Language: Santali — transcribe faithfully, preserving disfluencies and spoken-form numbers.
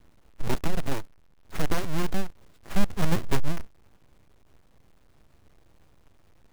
बुजुर्ग फदाइयत खूब उम्र बनी